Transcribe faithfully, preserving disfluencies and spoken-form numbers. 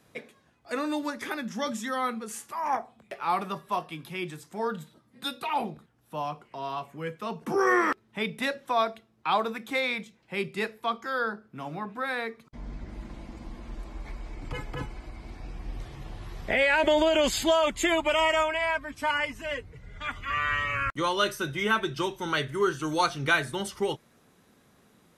I don't know what kind of drugs you're on, but stop! Out of the fucking cage, it's Ford's the dog! Fuck off with the brick! Hey, dip fuck, out of the cage! Hey, dip fucker, no more brick! Hey, I'm a little slow too, but I don't advertise it! Yo, Alexa, do you have a joke for my viewers? They're watching. Guys, don't scroll.